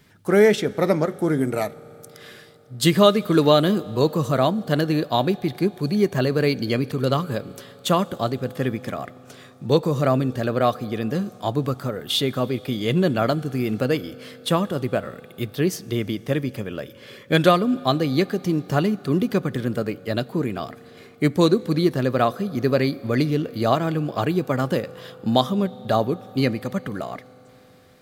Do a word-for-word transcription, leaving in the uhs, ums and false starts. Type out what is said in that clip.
குரோயேஷிய பிரதமர் கூறுகின்றார். ஜிஹாதி குழுவான போகோ ஹராம் தனது அமைப்பிற்கு புதிய தலைவரை நியமித்துள்ளதாக சாட் அதிபர் தெரிவிக்கிறார். போகோ ஹராமின் தலைவராக இருந்த அபுபக்கர் ஷேகாவிற்கு என்ன நடந்தது என்பதை சாட் அதிபர் இத்ரிஸ் டேபி தெரிவிக்கவில்லை. என்றாலும் அந்த இயக்கத்தின் தலை துண்டிக்கப்பட்டிருந்தது என கூறினார். இப்போது புதிய தலைவராக இதுவரை வெளியில் யாராலும் அறியப்படாத மஹமட் டாவூட் நியமிக்கப்பட்டுள்ளார்.